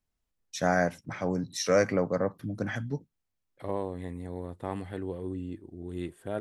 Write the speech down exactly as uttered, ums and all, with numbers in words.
مش عارف، ما حاولتش. رأيك لو جربت ممكن احبه؟ اه يعني هو طعمه حلو قوي وفعلا